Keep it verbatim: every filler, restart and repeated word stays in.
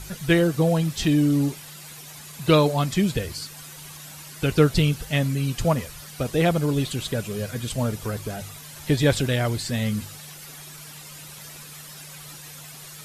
they're going to go on Tuesdays, the thirteenth and the twentieth. But they haven't released their schedule yet. I just wanted to correct that because yesterday I was saying